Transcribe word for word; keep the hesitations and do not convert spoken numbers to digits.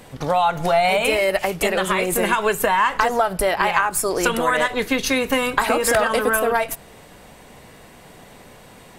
Broadway. I did. I did. In it the was Heights. Amazing. And how was that? Just, I loved it. Yeah. I absolutely so adored it. So more of that in your future, you think? I Theater hope so. Down if the it's road? the right